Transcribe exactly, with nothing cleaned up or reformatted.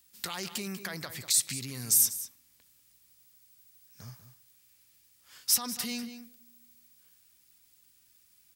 striking kind of experience. No? Something